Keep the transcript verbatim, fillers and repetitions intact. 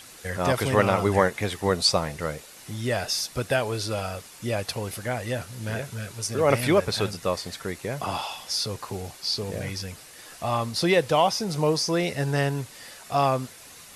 Because uh, we're not, not we weren't, because we weren't signed, right? Yes, but that was, uh, yeah, I totally forgot. Yeah, Matt, yeah. Matt was in we were on a few episodes of Dawson's Creek, yeah. Oh, so cool. So yeah. amazing. Um, so, yeah, Dawson's mostly, and then um,